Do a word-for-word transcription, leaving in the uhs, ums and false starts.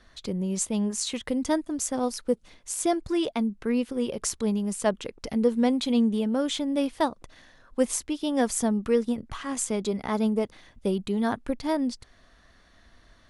and these things should content themselves with simply and briefly explaining a subject and of mentioning the emotion they felt, with speaking of some brilliant passage and adding that they do not pretend